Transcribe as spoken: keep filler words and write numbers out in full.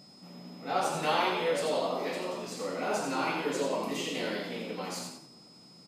When I was nine years old, I think I told you this story. When I was nine years old, a missionary came to my school.